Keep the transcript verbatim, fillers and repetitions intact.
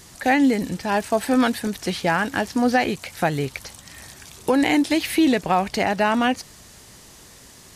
Köln-Lindenthal vor fünfundfünfzig Jahren als Mosaik verlegt. Unendlich viele brauchte er damals,